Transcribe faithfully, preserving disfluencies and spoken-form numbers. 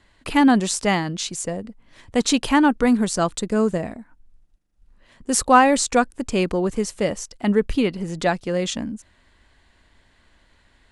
can understand, she said, that she cannot bring herself to go there. The squire struck the table with his fist and repeated his ejaculations.